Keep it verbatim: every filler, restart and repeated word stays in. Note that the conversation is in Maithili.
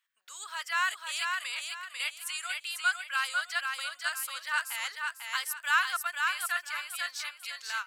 दू हजार एक में नेट जीरो टीमक प्रायोजक बनि कऽ सोझा आयल आ स्प्राग अपन तेसर चैंपियनशिप जीतला।